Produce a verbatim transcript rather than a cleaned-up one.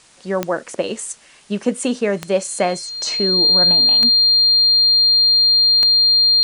your workspace, you could see here this says two remaining.